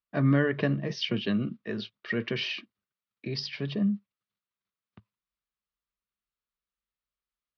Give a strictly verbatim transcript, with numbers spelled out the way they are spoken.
American estrogen is British estrogen.